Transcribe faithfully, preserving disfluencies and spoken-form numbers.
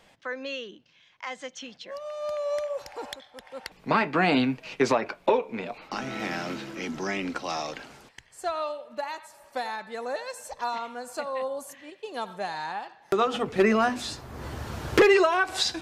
for me as a teacher. My brain is like oatmeal. I have a brain cloud. So that's fabulous. Um, so speaking of that... So those were pity laughs? Pity laughs?